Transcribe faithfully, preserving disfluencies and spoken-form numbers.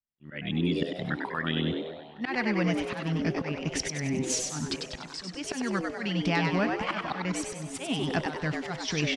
writing music and recording. Not everyone is having a great experience on TikTok. So based on your reporting, Dan, what have artists been saying about their frustration